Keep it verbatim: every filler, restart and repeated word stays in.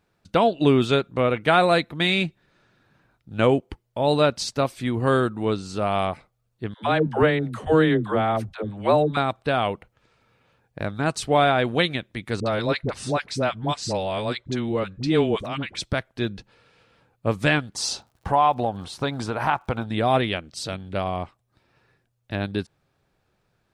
don't lose it. But a guy like me, nope. All that stuff you heard was uh, in my brain choreographed and well mapped out. And that's why I wing it, because I like to flex that muscle. I like to uh, deal with unexpected events, problems, things that happen in the audience. And, uh, and it's